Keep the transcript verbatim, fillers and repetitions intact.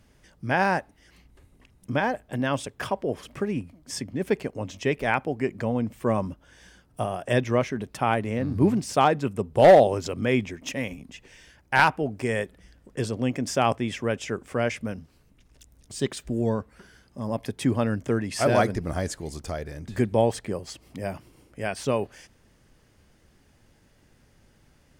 Matt, Matt announced a couple pretty significant ones. Jake Applegate going from uh, edge rusher to tight end. Mm-hmm. Moving sides of the ball is a major change. Applegate is a Lincoln Southeast redshirt freshman, six foot four, um, up to two hundred thirty-seven. I liked him in high school as a tight end. Good ball skills, yeah. Yeah, so